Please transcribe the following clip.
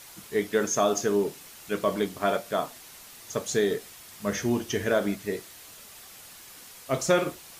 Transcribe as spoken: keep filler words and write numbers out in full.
एक डेढ़ साल से वो रिपब्लिक भारत का सबसे मशहूर चेहरा भी थे। अक्सर